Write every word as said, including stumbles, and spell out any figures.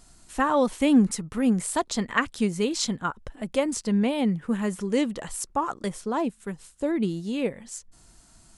Foul thing to bring such an accusation up against a man who has lived a spotless life for thirty years.